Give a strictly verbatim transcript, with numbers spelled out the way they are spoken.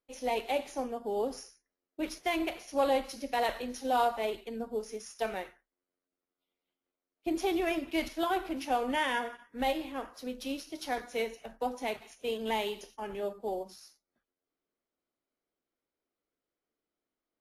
lay eggs on the horse, which then get swallowed to develop into larvae in the horse's stomach. Continuing good fly control now may help to reduce the chances of bot eggs being laid on your horse.